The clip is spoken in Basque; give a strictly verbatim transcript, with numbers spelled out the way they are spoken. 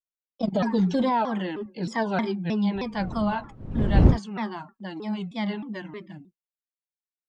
Eta kultura horren ezaugarri behinenetakoa pluraltasuna da, daño itiaren berbetan.